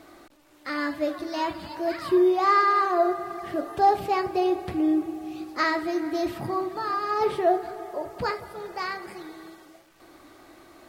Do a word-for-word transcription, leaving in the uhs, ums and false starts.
Avec l'air que tu as, je peux faire des plumes. Avec des fromages au poisson d'avril.